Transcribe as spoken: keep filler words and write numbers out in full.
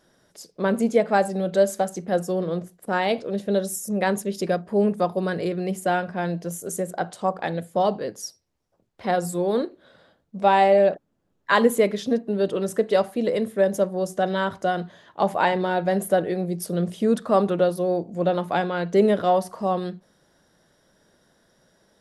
Man sieht ja quasi nur das, was die Person uns zeigt. Und ich finde, das ist ein ganz wichtiger Punkt, warum man eben nicht sagen kann, das ist jetzt ad hoc eine Vorbildsperson, weil alles ja geschnitten wird. Und es gibt ja auch viele Influencer, wo es danach dann auf einmal, wenn es dann irgendwie zu einem Feud kommt oder so, wo dann auf einmal Dinge rauskommen,